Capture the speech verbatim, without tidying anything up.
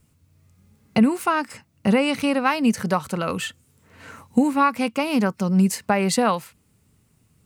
En hoe vaak reageren wij niet gedachteloos? Hoe vaak herken je dat dan niet bij jezelf?